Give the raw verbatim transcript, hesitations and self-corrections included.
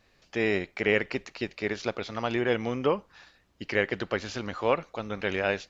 de creer que, que- que eres la persona más libre del mundo y creer que tu país es el mejor, cuando en realidad es